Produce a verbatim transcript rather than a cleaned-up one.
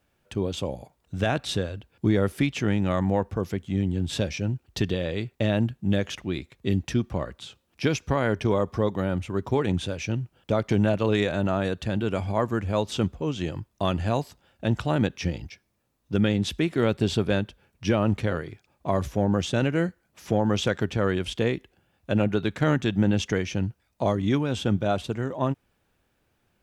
to us all. That said, we are featuring our More Perfect Union session today and next week in two parts. Just prior to our program's recording session, Doctor Natalia and I attended a Harvard Health Symposium on health and climate change. The main speaker at this event, John Kerry, our former senator, former Secretary of State, and under the current administration, our U S Ambassador on